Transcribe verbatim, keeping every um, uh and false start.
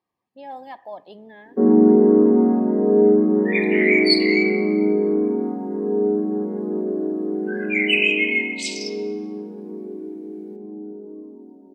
พี่เอิงอย่าโกรธอิงนะ